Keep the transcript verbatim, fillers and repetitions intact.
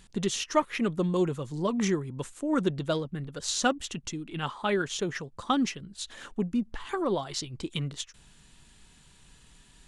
The destruction of the motive of luxury before the development of a substitute in a higher social conscience would be paralyzing to industry.